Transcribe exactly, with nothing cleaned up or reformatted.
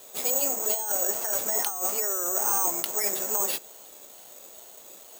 Can you uh, assessment of your um, range of motion?